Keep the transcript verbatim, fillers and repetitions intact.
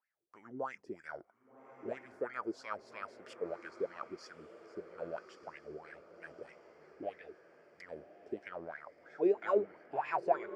But you wait till now. Maybe for another South South subscribers that might listen for no explain a while. No way. Why no? No, talking a while. Well, no, what else are you?